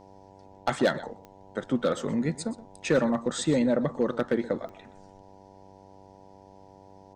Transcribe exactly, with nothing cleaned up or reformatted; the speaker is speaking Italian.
A fianco, per tutta la sua lunghezza, c'era una corsia in erba corta per i cavalli.